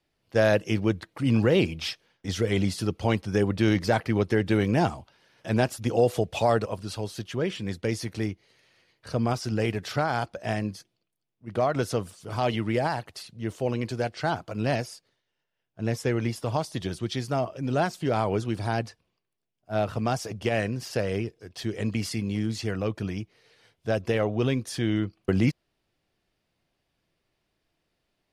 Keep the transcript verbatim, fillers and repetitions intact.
that it would enrage Israelis to the point that they would do exactly what they're doing now. And that's the awful part of this whole situation, is basically Hamas laid a trap, and regardless of how you react, you're falling into that trap unless unless they release the hostages, which is now, in the last few hours, we've had uh, Hamas again say to N B C News here locally that they are willing to release